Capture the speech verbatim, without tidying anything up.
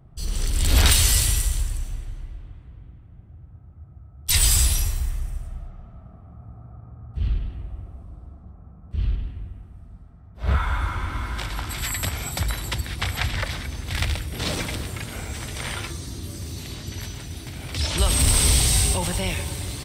Over there.